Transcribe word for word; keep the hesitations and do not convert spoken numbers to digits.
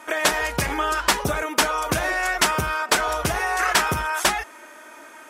siempre el tema. Tú eres un problema, problema.